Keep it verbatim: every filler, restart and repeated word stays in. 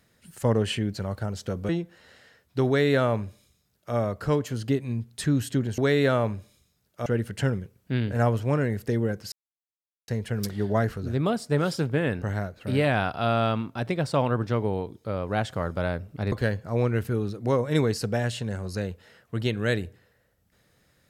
photo shoots and all kind of stuff. But the way um, uh, coach was getting two students the way um, uh, ready for tournament, mm. and I was wondering if they were at the same tournament your wife was at. They must. They must have been. Perhaps. Right? Yeah. Um, I think I saw on Urban Jungle uh, rash guard, but I, I didn't. Okay. I wonder if it was. Well, anyway, Sebastian and Jose were getting ready.